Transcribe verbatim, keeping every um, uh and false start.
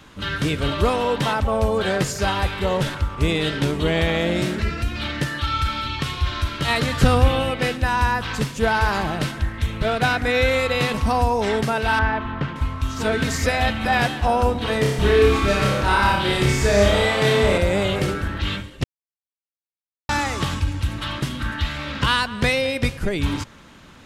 Even rode my motorcycle in the rain. And you told me not to drive, but I made it home alive. So you said that only proves that I'm insane. I, I may be crazy,